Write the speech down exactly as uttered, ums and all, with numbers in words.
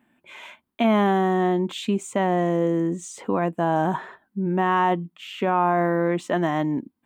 And she says, who are the Magyars? And then